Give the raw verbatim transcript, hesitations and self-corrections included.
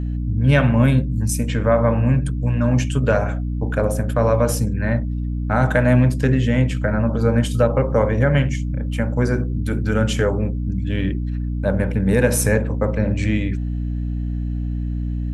Minha mãe incentivava muito o não estudar, porque ela sempre falava assim, né? Ah, o Kainan é muito inteligente, o Kainan não precisa nem estudar para a prova. E realmente, eh, tinha coisa du- durante algum de, da minha primeira série, que eu aprendi